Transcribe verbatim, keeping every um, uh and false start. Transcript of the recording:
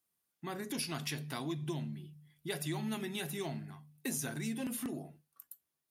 Ma rridux naċċettaw id-dommi, jagħtihomna min jagħtihomna, iżda rridu nifluhom.